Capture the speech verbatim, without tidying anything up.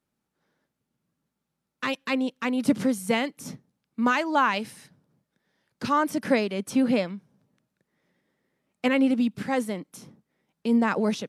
I, I need I need to present my life consecrated to him. And I need to be present in that worship